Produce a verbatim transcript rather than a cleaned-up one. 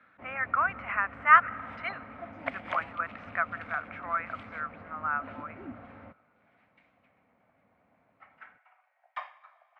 They are going to have Sabbaths, too, the boy who had discovered about Troy observed in a loud voice.